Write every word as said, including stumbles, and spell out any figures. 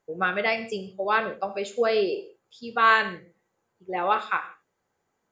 หนูมาไม่ได้จริงๆเพราะว่าหนูต้องไปช่วยที่บ้านอีกแล้วอะค่ะ